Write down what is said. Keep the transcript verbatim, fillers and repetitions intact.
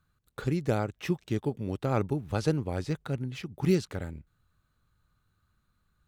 خریدار چھ کیکک مطالبہٕ وزن واضح کرنہٕ نش گریز کران۔